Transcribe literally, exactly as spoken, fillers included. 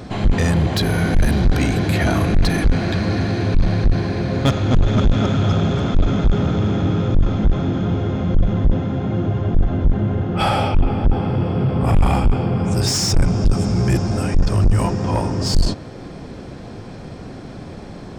Enter and be counted. Ah, the scent of midnight on your pulse.